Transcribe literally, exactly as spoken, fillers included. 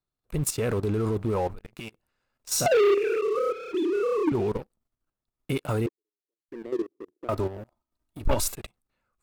pensiero delle loro due opere, che sarebbero loro e avrebbero portato i posteri.